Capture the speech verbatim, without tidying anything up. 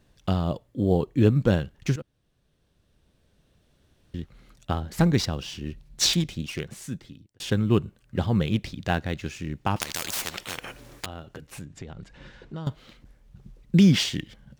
呃，我原本就是呃三个小时，七题选四题申论，然后每一题大概就是八百到一千二呃个字这样子。那历史